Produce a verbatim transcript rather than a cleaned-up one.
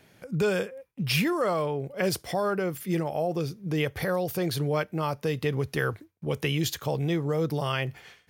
The Giro, as part of, you know, all the, the apparel things and whatnot they did with their, what they used to call New Road line,